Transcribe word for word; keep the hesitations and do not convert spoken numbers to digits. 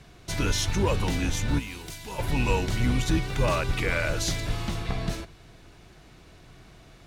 The Struggle is Real Buffalo Music Podcast.